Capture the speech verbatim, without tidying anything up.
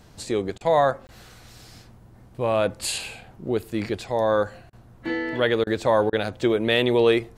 steel guitar, but with the guitar, regular guitar, we're going to have to do it manually.